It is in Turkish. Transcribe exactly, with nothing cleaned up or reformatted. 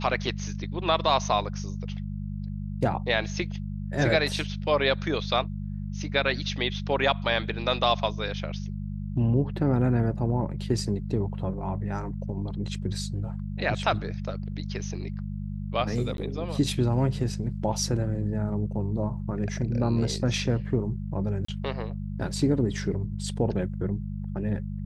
hareketsizlik. Bunlar daha sağlıksızdır. Ya, yani sig- evet. sigara içip spor yapıyorsan sigara içmeyip spor yapmayan birinden daha fazla yaşarsın. Muhtemelen evet ama kesinlikle yok tabii abi yani bu konuların hiçbirisinde. Ya Hiçbir... tabii tabii bir kesinlik bahsedemeyiz yani, ama. Hiçbir zaman kesinlik bahsedemeyiz yani bu konuda. Hani çünkü ben Neyiz? mesela şey yapıyorum. Adı nedir? Hı hı. Yani sigara da içiyorum. Spor da yapıyorum. Hani